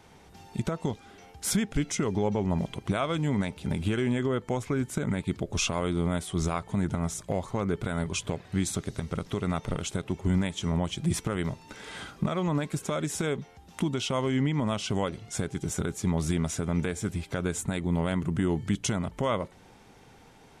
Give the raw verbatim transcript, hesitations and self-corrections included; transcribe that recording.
I tako, svi pričaju o globalnom otopljavanju, neki negiraju njegove posljedice, neki pokušavaju da donesu zakoni da nas ohlade pre nego što visoke temperature naprave štetu koju nećemo moći da ispravimo. Naravno, neke stvari se tu dešavaju i mimo naše volje. Setite se recimo zima sedamdesetih kada je sneg u novembru bio uobičajena pojava.